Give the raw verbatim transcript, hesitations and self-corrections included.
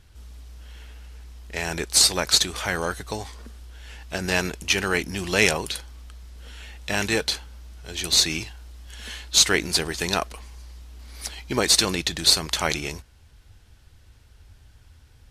and it selects to hierarchical, and then generate new layout, and it, as you'll see, straightens everything up. You might still need to do some tidying.